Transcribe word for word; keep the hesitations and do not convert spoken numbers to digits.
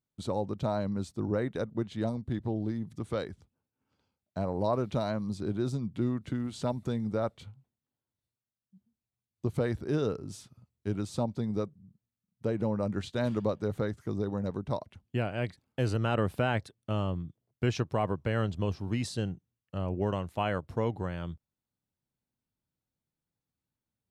all the time is the rate at which young people leave the faith. And a lot of times it isn't due to something that the faith is. It is something that they don't understand about their faith because they were never taught. Yeah, as a matter of fact, um, Bishop Robert Barron's most recent uh, Word on Fire program